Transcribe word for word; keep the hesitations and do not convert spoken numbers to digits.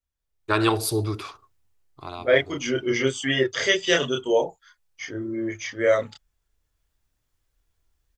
Gagnante sans doute. Voilà, Bah vraiment. écoute, je, je suis très fier de toi. Tu, tu es un